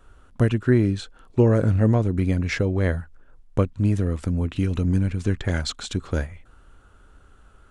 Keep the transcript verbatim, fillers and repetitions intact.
By degrees, Laura and her mother began to show wear, but neither of them would yield a minute of their tasks to Clay.